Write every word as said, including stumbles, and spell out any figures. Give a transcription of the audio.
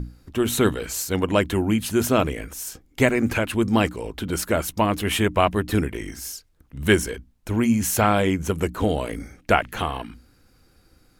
Service and would like to reach this audience, get in touch with Michael to discuss sponsorship opportunities. Visit three sides of the coin dot com.